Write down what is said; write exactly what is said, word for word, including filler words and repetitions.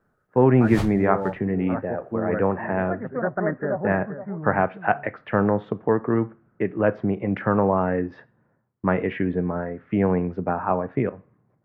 Floating gives me the opportunity that where I don't have that perhaps external support group, it lets me internalize my issues and my feelings about how I feel.